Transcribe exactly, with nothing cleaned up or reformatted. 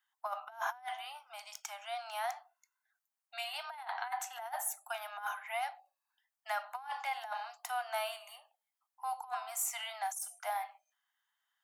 wa bahari Mediterranean, milima ya Atlas kwenye Maghreb na bonde la mto Naili huko Misri na Sudan.